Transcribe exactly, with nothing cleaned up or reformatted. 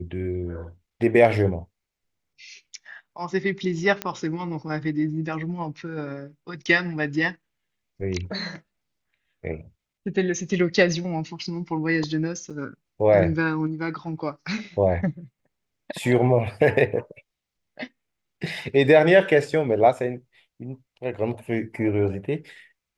de, d'hébergement. On s'est fait plaisir forcément, donc on a fait des hébergements un peu euh, haut de gamme, on va dire. Oui, oui. C'était le- c'était l'occasion, hein, forcément, pour le voyage de noces. Euh, on y Ouais, va, on y va grand, quoi. ouais, sûrement. Et dernière question, mais là, c'est une, une très grande cu- curiosité.